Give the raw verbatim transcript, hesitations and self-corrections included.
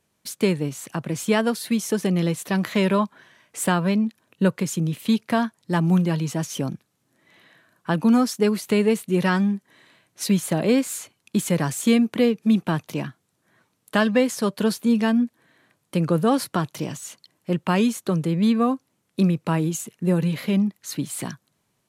Ustedes, apreciados suizos en el extranjero, saben lo que significa la mundialización. Algunos de ustedes dirán, Suiza es y será siempre mi patria. Tal vez otros digan, tengo dos patrias, el país donde vivo y mi país de origen, Suiza.